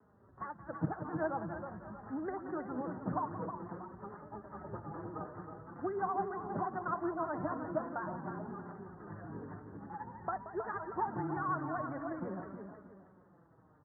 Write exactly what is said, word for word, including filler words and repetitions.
As the president of Mister was talking, we always talk about we want to help somebody. But you got to talk beyond where you live.